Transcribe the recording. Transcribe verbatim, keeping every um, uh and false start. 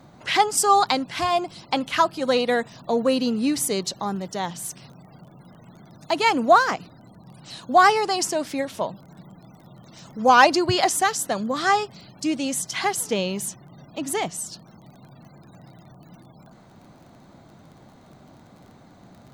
pencil and pen and calculator awaiting usage on the desk. Again, why? Why are they so fearful? Why do we assess them? Why do these test days exist?